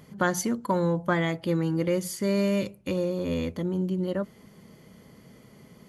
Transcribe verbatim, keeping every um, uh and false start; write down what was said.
espacio como para que me ingrese eh, también dinero.